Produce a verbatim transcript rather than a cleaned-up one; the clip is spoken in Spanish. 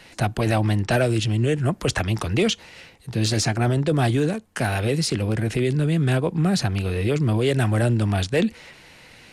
esta puede aumentar o disminuir, ¿no? Pues también con Dios. Entonces el sacramento me ayuda cada vez, si lo voy recibiendo bien, me hago más amigo de Dios, me voy enamorando más de Él.